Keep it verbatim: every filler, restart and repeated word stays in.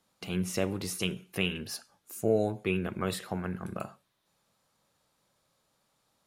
It contains several distinct themes, four being the most common number.